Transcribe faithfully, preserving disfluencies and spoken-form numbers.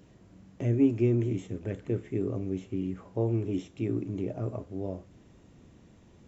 every game is a battlefield on which he hone his skill in the art of war